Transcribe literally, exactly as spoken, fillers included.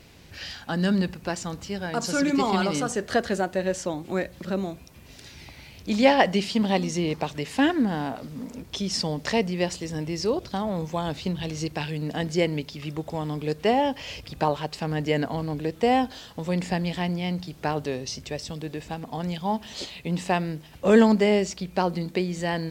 Un homme ne peut pas sentir une sensibilité féminine. Absolument, alors ça c'est très très intéressant, oui, vraiment. Il y a des films réalisés par des femmes euh, qui sont très diverses les uns des autres. Hein. On voit un film réalisé par une indienne, mais qui vit beaucoup en Angleterre, qui parlera de femmes indiennes en Angleterre. On voit une femme iranienne qui parle de situation de deux femmes en Iran. Une femme hollandaise qui parle d'une paysanne